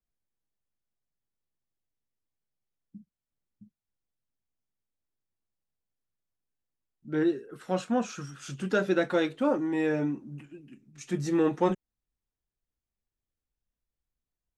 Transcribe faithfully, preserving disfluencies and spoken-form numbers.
Mais franchement, je, je suis tout à fait d'accord avec toi, mais euh, je te dis mon point de